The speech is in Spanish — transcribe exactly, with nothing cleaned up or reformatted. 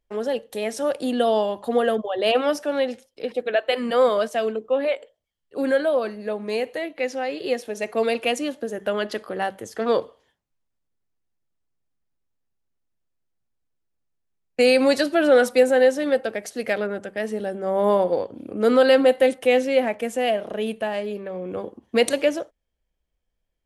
Ponemos el queso y lo, como lo molemos con el, el chocolate, no, o sea, uno coge, uno lo, lo mete el queso ahí y después se come el queso y después se toma el chocolate. Es como, sí, muchas personas piensan eso y me toca explicarles, me toca decirles, no, no, no le mete el queso y deja que se derrita ahí, no, no, mete el queso.